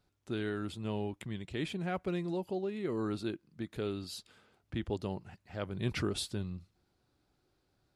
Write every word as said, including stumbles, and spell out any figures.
there's no communication happening locally, or is it because people don't have an interest in